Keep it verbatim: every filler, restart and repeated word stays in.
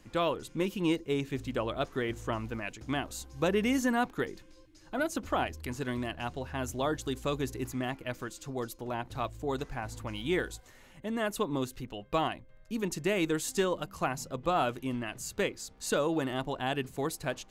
dollars, making it a fifty dollar upgrade from the Magic Mouse. But it is an upgrade. I'm not surprised, considering that Apple has largely focused its Mac efforts towards the laptop for the past twenty years, and that's what most people buy. Even today, there's still a class above in that space. So when Apple added Force Touch